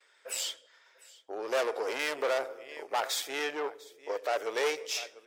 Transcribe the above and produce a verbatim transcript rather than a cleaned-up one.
o Lelo Coimbra, o Max Filho, o Otávio Leite,